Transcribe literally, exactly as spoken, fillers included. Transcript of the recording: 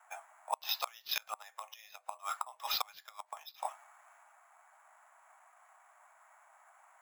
od stolicy do najbardziej zapadłych kątów sowieckiego państwa.